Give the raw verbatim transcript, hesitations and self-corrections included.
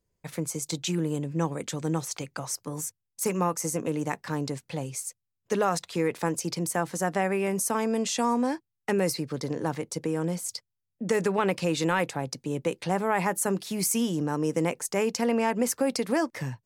references to Julian of Norwich or the Gnostic Gospels. Saint Mark's isn't really that kind of place. The last curate fancied himself as our very own Simon Sharma, and most people didn't love it, to be honest. Though the one occasion I tried to be a bit clever, I had some Q C email me the next day telling me I'd misquoted Rilke.